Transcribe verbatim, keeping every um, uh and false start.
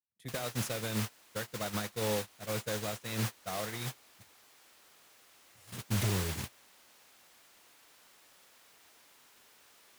two thousand seven, directed by Michael, how do I say his last name? Dougherty? Dougherty.